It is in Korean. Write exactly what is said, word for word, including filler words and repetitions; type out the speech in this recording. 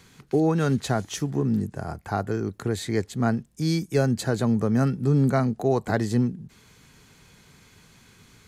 오 년차 주부입니다. 다들 그러시겠지만 이 연차 정도면 눈 감고 다리 좀